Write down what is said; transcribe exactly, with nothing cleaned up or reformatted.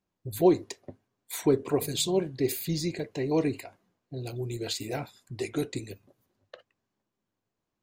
Voigt fue profesor de física teórica en la Universidad de Göttingen.